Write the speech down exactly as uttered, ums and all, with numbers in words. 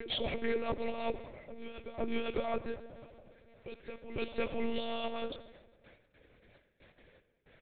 صحبه الأبرار أما بعد فاتقوا الله